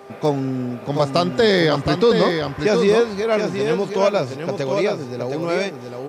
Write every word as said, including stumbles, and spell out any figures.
con, con bastante con amplitud, bastante ¿no? Amplitud, sí, así ¿no? es, Gerardo, sí, tenemos, es, todas las tenemos categorías, todas las desde la U nueve